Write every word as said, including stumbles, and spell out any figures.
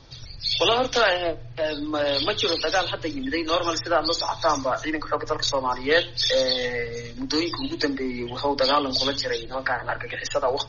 والله horta ma jiro dagaal hadda yimiday normal sida aan la socotaan ba ciidanka xoogga dalka Soomaaliyeed ee mudooyinka ugu dambeeyay wuxuu dagaalan kula jiray nimanka argagixisada